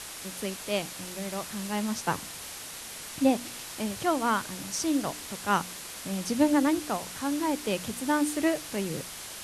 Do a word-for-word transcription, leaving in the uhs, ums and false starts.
についていろいろ考えました。で、えー、今日はあの進路とか、えー、自分が何かを考えて決断するという